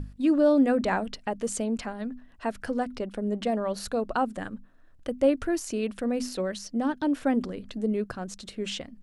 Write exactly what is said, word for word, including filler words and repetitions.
You will, no doubt, at the same time, have collected from the general scope of them that they proceed from a source not unfriendly to the new Constitution,